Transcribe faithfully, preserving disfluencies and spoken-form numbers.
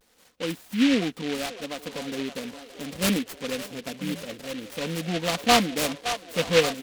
Och i fjol tror jag att det var, så kom det ut en, en remix på den som heter Deep End Remix. Så om ni googlar fram den så hör ni